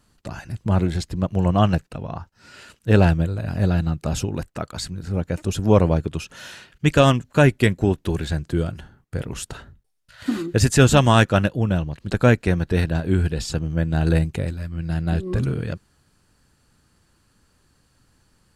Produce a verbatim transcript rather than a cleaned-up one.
tai että mahdollisesti mä, mulla on annettavaa eläimelle ja eläin antaa sulle takaisin. Se rakentuu se vuorovaikutus, mikä on kaikkien kulttuurisen työn perusta. Ja sitten se on samaan aikaan ne unelmat, mitä kaikkea me tehdään yhdessä. Me mennään lenkeille, me mennään näyttelyyn ja